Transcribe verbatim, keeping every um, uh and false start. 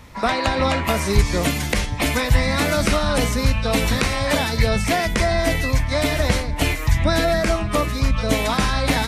Báilalo al pasito, menéalo suavecito, negra, yo sé que tú quieres, muévelo un poquito, baila.